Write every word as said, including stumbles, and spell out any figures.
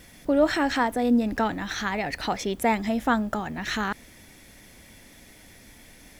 คุณลูกค้าคะใจเย็นๆก่อนนะคะเดี๋ยวขอชี้แจงให้ฟังก่อนนะคะ